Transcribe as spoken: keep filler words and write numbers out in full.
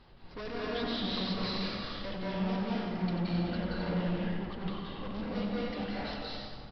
Fueron sus hijos, hermanos,